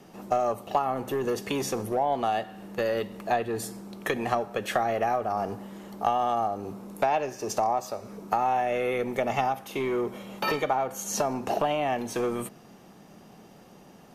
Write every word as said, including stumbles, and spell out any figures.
of plowing through this piece of walnut that I just couldn't help but try it out on. Um, that is just awesome. I am going to have to think about some plans of